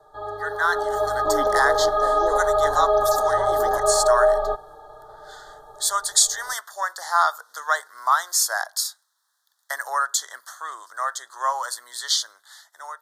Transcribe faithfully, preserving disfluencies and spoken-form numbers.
You're not even going to take action. You're going to give up before you even get started. So it's extremely important to have the right mindset in order to improve, in order to grow as a musician, in order